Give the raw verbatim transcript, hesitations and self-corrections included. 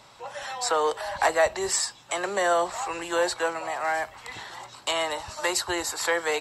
So I got this in the mail from the U S government, right? And basically it's a survey